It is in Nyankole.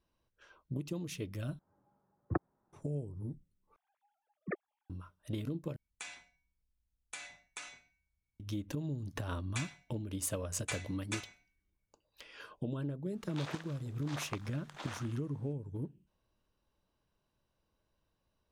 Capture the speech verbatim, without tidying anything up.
gutyo omushega oru rero mpora gito muntama omulisa wasa tagumanyire. Omwana gw'entama kugwarebera omushega ujwire oruhorwo